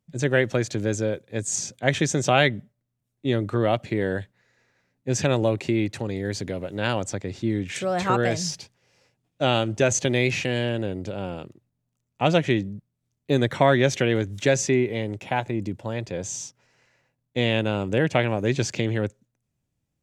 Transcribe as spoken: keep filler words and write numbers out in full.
It's a great place to visit. It's actually, since I, you know, grew up here, it was kind of low key twenty years ago, but now it's like a huge really tourist um, destination. And um, I was actually in the car yesterday with Jesse and Kathy Duplantis, and um, they were talking about they just came here with